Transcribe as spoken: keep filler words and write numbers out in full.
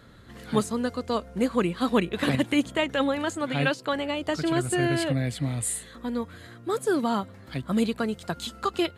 もうそんなこと根掘り葉掘り伺っていきたいと思いますので、はい、よろしくお願いいたします。はい、こちらこそよろしくお願いします。あのまずは、はい、アメリカに来たきっかけ